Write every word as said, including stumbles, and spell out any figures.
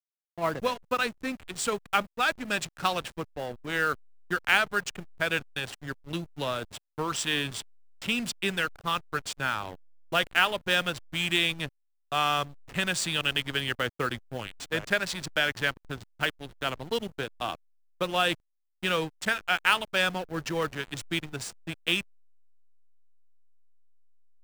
part of well, it. Well, but I think, so I'm glad you mentioned college football, where your average competitiveness for your blue bloods versus teams in their conference now, like Alabama's beating um, Tennessee on any given year by thirty points. Right. And Tennessee's a bad example because the Heupel's got them a little bit up. But like, you know, ten, uh, Alabama or Georgia is beating the, the eighth